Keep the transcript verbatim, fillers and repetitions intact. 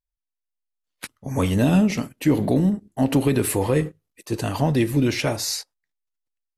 Au Moyen Âge, Turgon, entouré de forêts, était un rendez-vous de chasse.